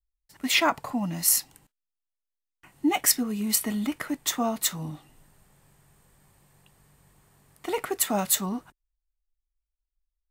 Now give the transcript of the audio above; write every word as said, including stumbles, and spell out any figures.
with sharp corners. Next we will use the liquid twirl tool. The liquid twirl tool